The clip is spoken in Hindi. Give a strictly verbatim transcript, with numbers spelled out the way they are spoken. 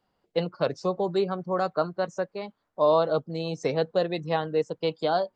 इन खर्चों को भी हम थोड़ा कम कर सकें और अपनी सेहत पर भी ध्यान दे सकें। क्या